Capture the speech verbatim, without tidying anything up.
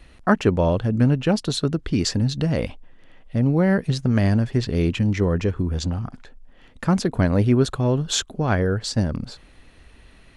Archibald had been a justice of the peace in his day, and where is the man of his age in Georgia who has not? Consequently, he was called Squire Sims.